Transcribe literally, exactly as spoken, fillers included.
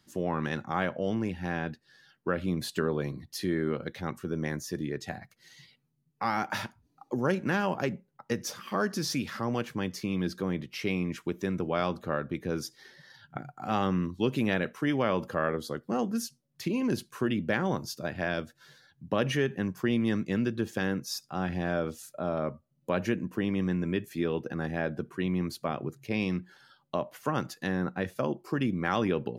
form, and I only had Raheem Sterling to account for the Man City attack. Uh, right now, I it's hard to see how much my team is going to change within the wild card, because um, looking at it pre-wild card, I was like, well, this team is pretty balanced. I have budget and premium in the defense. I have uh, budget and premium in the midfield, and I had the premium spot with Kane up front, and I felt pretty malleable.